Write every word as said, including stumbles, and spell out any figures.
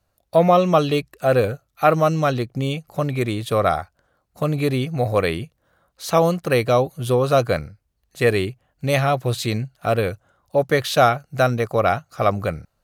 अमाल माल्लिक आरो अरमान माल्लिकनि खनगिरि जरा खनगिरि महरै साउंडट्रैकआव ज' जागोन, जेरै नेहा भसीन आरो अपेक्षा दांडेकरआ खालामगोन।